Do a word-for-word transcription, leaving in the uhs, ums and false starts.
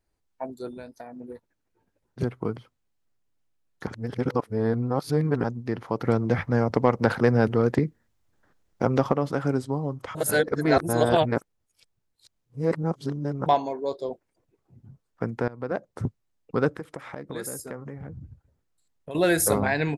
الحمد لله، انت عامل ايه؟ زي الفل. كان خير. طب عاوزين بنعدي الفترة اللي احنا يعتبر داخلينها دلوقتي. الكلام ده خلاص آخر أسبوع بس وامتحانات جنبي. بتاع احنا صراحة ن- هي نفس اللي أربع مرات اهو. فأنت بدأت بدأت تفتح حاجة، بدأت لسه. تعمل أي حاجة؟ والله لسه، مع اه. ان